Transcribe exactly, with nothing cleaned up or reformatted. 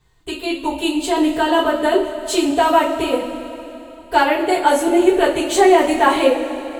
Ticket बुकिंगच्या निकालाबद्दल चिंता वाटतेय, कारण ते अजूनही प्रतीक्षा यादीत आहे.